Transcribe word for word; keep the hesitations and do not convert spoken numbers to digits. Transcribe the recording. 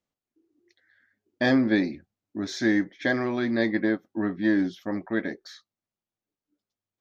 "Envy" received generally negative reviews from critics.